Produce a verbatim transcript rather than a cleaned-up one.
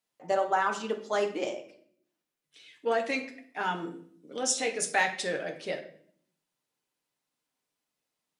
that allows you to play big? Well, I think um, let's take us back to a kid.